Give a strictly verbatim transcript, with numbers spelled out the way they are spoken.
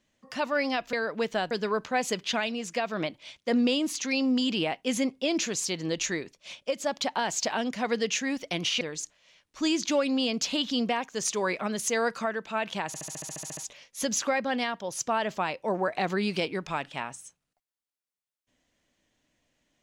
covering up for, with uh, for the repressive Chinese government. The mainstream media isn't interested in the truth. It's up to us to uncover the truth and share. Please join me in taking back the story on the Sarah Carter podcast. Subscribe on Apple, Spotify, or wherever you get your podcasts.